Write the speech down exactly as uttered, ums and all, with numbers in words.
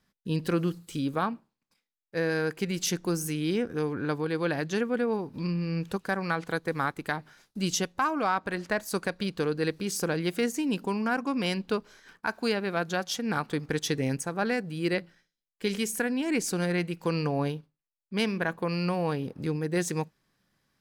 introduttiva eh, che dice così, lo- la volevo leggere, volevo mm, toccare un'altra tematica. Dice: Paolo apre il terzo capitolo dell'Epistola agli Efesini con un argomento a cui aveva già accennato in precedenza, vale a dire che gli stranieri sono eredi con noi, membra con noi di un medesimo